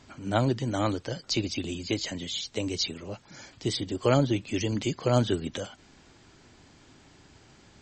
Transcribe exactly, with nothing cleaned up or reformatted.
Nangati Nangata, Chigili, Chanjo, Dengue Chigro, this is the Koranzo Yurimdi, Koranzo Gita.